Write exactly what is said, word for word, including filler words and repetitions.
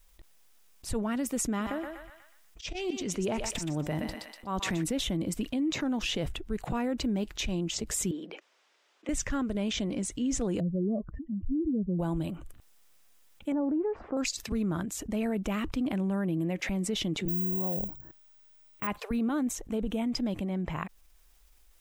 So why does this matter? Change is the external event, while transition is the internal shift required to make change succeed. This combination is easily overlooked and can be overwhelming. In a leader's first three months, they are adapting and learning in their transition to a new role. At three months, they begin to make an impact.